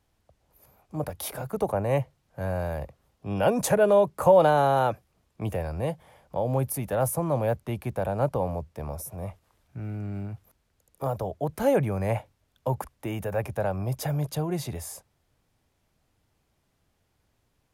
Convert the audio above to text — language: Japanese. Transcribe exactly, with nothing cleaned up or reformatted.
また企画とかね、はい、なんちゃらのコーナーみたいなね、まあ、思いついたらそんなもやっていけたらなと思ってますね。うーんあとお便りをね送っていただけたらめちゃめちゃ嬉しいです。